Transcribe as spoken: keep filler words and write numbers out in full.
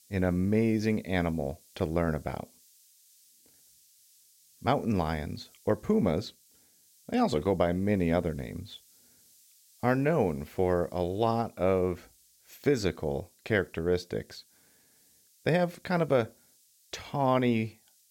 an amazing animal to learn about. Mountain lions, or pumas, they also go by many other names, are known for a lot of physical characteristics. They have kind of a tawny